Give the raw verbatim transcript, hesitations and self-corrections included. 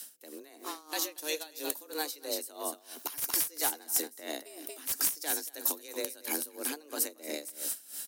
때문에 아, 사실 저희가 네. 지금 코로나 시대에서 마스크 쓰지 않았을 때 네. 마스크 쓰지 않았을 때 거기에 대해서 단속을 하는 것에 대해서